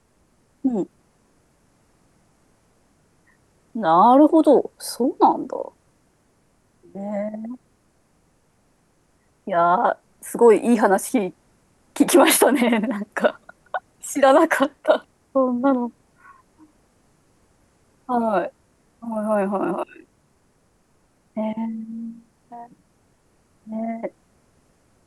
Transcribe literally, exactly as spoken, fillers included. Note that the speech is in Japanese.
うん。なるほど。そうなんだ。ねえ。いやー、すごいいい話聞きましたね。なんか、知らなかった。そんなの。はい。はいはいはいはい。えー、ね